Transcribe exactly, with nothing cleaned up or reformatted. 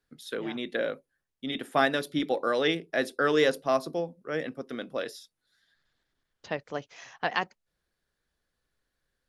So yeah. we need to, you need to find those people early, as early as possible, right? And put them in place. Totally. I, I,